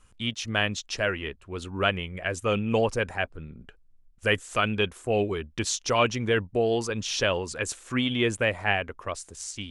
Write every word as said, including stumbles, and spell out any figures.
Each man's chariot was running as though naught had happened. They thundered forward, discharging their balls and shells as freely as they had across the sea.